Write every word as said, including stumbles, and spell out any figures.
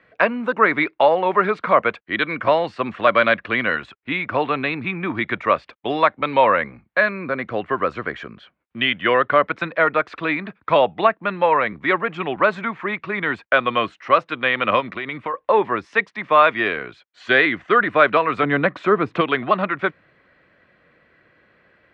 and the gravy all over his carpet, he didn't call some fly-by-night cleaners. He called a name he knew he could trust, Blackman Mooring. And then he called for reservations. Need your carpets and air ducts cleaned? Call Blackman Mooring, the original residue-free cleaners and the most trusted name in home cleaning for over sixty-five years. Save thirty-five dollars on your next service totaling one hundred fifty dollars.